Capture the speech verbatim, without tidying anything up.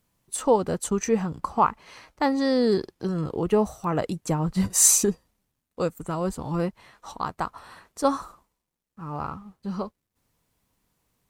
错的出去很快，但是嗯，我就滑了一跤，就是我也不知道为什么会滑到，之后好啦，就